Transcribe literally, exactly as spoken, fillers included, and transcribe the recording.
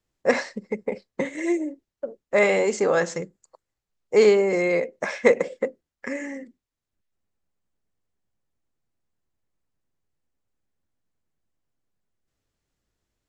Eh, y sí, voy a decir. Eh,